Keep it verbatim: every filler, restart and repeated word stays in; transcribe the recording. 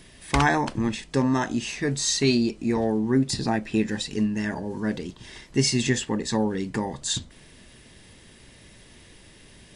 file, and once you've done that, you should see your router's I P address in there already. This is just what it's already got.